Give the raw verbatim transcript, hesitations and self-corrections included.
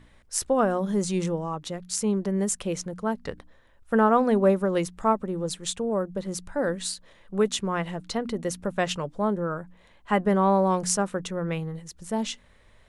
Spoil, his usual object, seemed in this case neglected, for not only Waverley's property was restored, but his purse, which might have tempted this professional plunderer, had been all along suffered to remain in his possession.